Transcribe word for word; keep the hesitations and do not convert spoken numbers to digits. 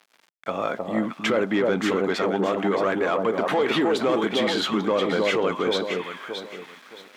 Uh, you try to be a ventriloquist. I will not do it right now. But the point here is not that Jesus was not a ventriloquist.